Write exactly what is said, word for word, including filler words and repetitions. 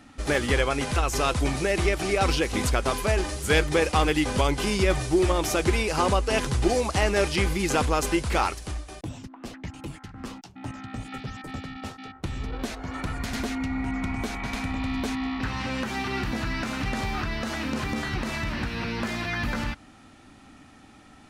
Նել Երևանի տասը ակումբներ եւ լիարժեք լիցքաթափվել ձեռք բեր Անելիք բանկի եւ Boom ամսագրի համատեղ Boom Energy Visa Plastic Card։